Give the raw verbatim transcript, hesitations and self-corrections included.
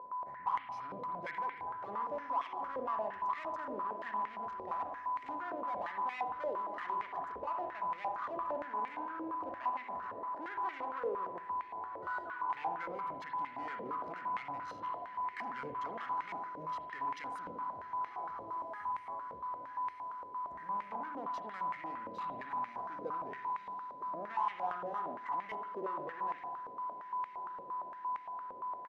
안녕하세요. 안녕하세요. 한참 나오타는 하는데요. 항상 이제 남자들 이 다리도 같이 떼줄 건데요. 다리쯤은 이만큼 빠져서 그만큼 이만큼 건강을 도착기 위해 몰골을 막내지. 그 열정은 오십 대 못지 않습니다. 운동을 마치고 난 뒤에 침대를 먹고 있다는데 운동하고 하면 단백질을 먹는